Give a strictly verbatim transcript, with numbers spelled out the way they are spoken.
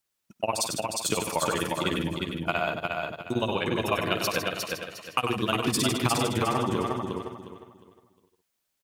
awesome, awesome so far in, in, in uh, low way with podcast. I would like to see Colin John